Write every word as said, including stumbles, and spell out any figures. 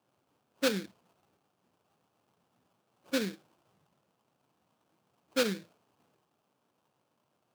Hm. Hm. Hm.